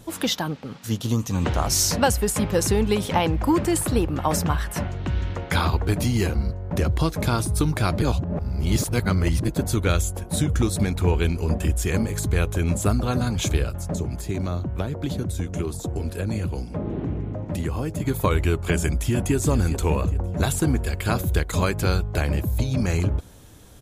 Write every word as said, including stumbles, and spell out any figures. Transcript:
aufgestanden. Wie gelingt Ihnen das? Was für Sie persönlich ein gutes Leben ausmacht. Carpe Diem, der Podcast zum K P. Nächster Gespräch zu Gast, Zyklus-Mentorin und T C M-Expertin Sandra Langschwert zum Thema weiblicher Zyklus und Ernährung. Die heutige Folge präsentiert dir Sonnentor. Lasse mit der Kraft der Kräuter deine Female